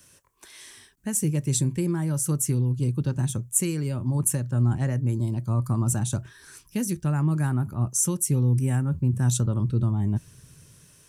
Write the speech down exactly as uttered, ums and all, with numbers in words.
Beszélgetésünk témája a szociológiai kutatások célja, módszertana, eredményeinek alkalmazása. Kezdjük talán magának a szociológiának, mint társadalomtudománynak.